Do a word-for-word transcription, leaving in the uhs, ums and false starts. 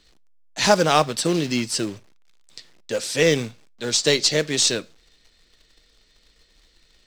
having an opportunity to defend their state championship